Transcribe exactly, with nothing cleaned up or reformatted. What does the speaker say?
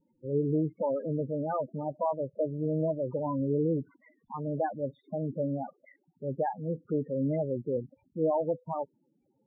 relief or anything else. My father said, you'll never go on relief. I mean, that was something that the Japanese people never did. We always helped